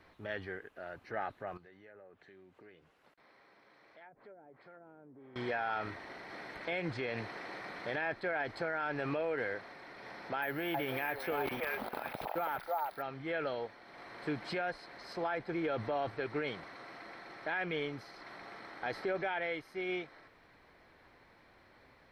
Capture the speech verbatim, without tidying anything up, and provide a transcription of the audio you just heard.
measure uh, drop from the yellow to green. After I turn on the um, engine and after I turn on the motor, my reading actually drops from yellow to just slightly above the green. That means I still got A C.